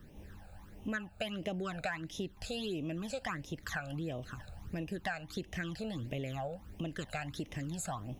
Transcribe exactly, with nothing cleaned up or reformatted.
มันเป็นกระบวนการคิดที่มันไม่ใช่การคิดครั้งเดียวค่ะมันคือการคิดครั้งที่หนึ่งไปแล้วมันเกิดการคิดครั้งที่สอง